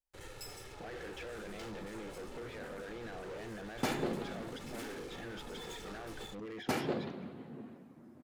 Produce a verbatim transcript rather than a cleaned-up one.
Michael Jordani endine ülikool Põhja-Carolina oli enne märtsikuu algust paljudes ennustustes finaalturniiris osalesid.